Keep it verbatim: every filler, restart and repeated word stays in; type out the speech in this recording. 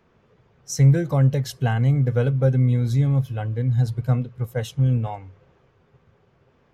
Single-context planning, developed by the Museum of London, has become the professional norm.